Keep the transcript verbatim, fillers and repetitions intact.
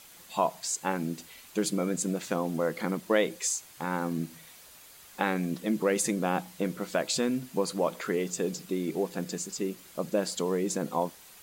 pops, and there's moments in the film where it kind of breaks. Um, and embracing that imperfection was what created the authenticity of their stories and of